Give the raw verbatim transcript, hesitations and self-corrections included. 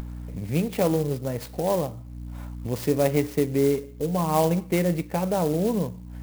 vinte alunos na escola, você vai receber uma aula inteira de cada aluno